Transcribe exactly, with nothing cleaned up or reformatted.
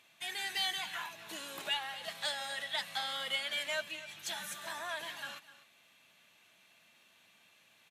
just fine.